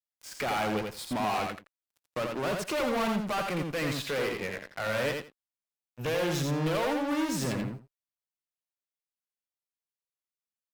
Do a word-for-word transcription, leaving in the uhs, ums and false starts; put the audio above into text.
sky with smog. But let's get one fucking thing straight here, alright? There's no reason